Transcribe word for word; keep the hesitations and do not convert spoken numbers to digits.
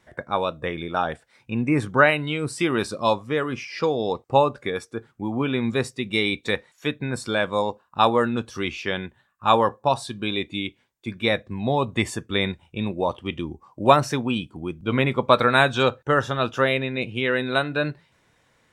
our daily life. In this brand new series of very short podcasts, we will investigate fitness level, our nutrition, our possibility to get more discipline in what we do. Once a week with Domenico Patronaggio, personal training here in London.